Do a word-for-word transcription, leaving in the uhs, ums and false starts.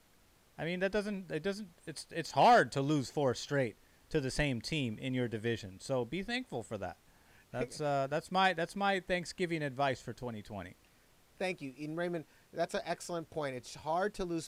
I mean, that doesn't, it doesn't, it's, it's hard to lose four straight to the same team in your division. So be thankful for that. That's, uh, that's my, that's my Thanksgiving advice for twenty twenty. Thank you, Eden Raymond. That's an excellent point. It's hard to lose